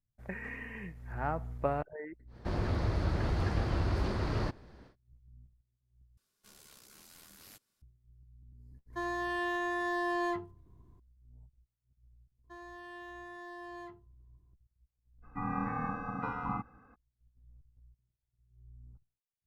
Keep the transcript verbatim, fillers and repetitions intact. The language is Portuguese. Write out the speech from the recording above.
Rapaz.